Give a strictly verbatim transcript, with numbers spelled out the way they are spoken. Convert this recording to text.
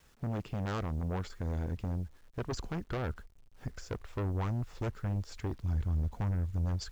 When we came out on the Morskaya again, it was quite dark, except for one flickering streetlight on the corner of the Nevsky